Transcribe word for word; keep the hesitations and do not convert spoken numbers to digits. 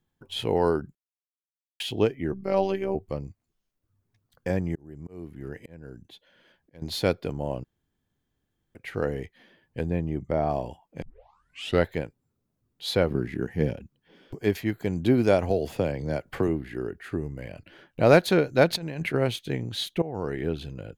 sword, slit your belly open, and you remove your innards and set them on a tray, and then you bow, and second severs your head. If you can do that whole thing, that proves you're a true man. Now that's a that's an interesting story, isn't it?